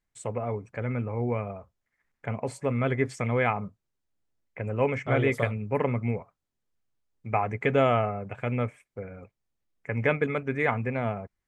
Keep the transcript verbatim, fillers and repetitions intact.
بقى والكلام اللي هو كان اصلا ملغي في ثانويه عامه، كان اللي هو مش ايوه مالي، فاهم. كان بره مجموع. بعد كده دخلنا في، كان جنب الماده دي عندنا